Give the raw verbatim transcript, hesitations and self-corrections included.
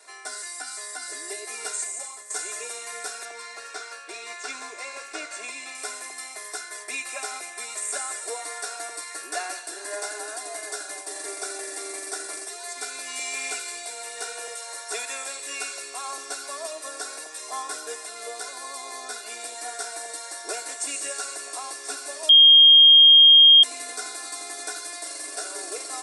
Ladies wanting into everything, pick up with someone like that. To the ready on the moment, on the lonely night, when the children of tomorrow.